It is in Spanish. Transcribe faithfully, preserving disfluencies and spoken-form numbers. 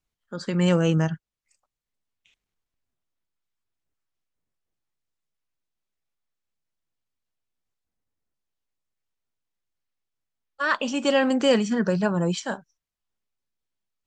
Yo soy medio gamer. Ah, es literalmente de Alicia en el País de las Maravillas.